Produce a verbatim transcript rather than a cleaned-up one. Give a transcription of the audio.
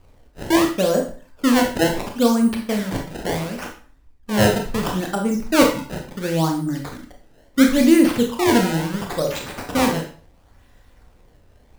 Caesar, who was just going to finish the course, was a person of importance to the wine merchant, who produced accordingly his closest credit.